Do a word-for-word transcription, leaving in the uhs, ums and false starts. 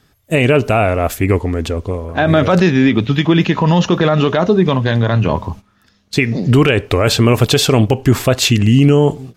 E in realtà era figo come gioco. Eh, ma infatti ti dico, tutti quelli che conosco che l'hanno giocato dicono che è un gran gioco. Sì, duretto, eh. Se me lo facessero un po' più facilino